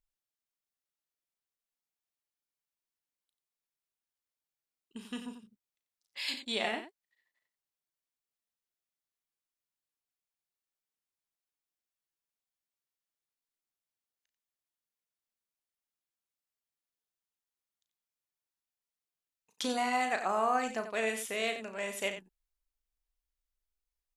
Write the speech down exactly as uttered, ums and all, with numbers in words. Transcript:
Yeah. Claro, ay, no puede ser, no puede ser.